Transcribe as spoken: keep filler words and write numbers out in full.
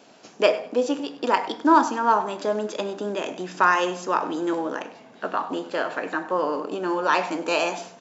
that basically like ignore a single law of nature means anything that defies what we know like about nature. For example, you know, life and death,